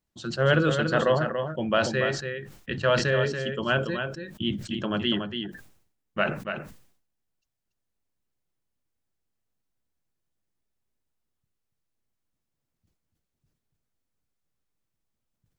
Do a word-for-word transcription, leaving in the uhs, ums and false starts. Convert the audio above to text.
salsa verde o salsa roja, roja con base, con base hecha base de jitomate, jitomate y, y tomatillo. tomatillo. Vale, vale.